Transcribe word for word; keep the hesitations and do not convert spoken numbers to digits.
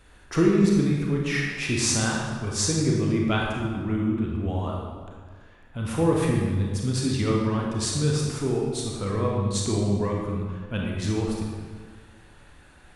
Trees beneath which she sat were singularly battered, rude and wild, and for a few minutes Missus Yeobright dismissed thoughts of her own storm-broken and exhausted.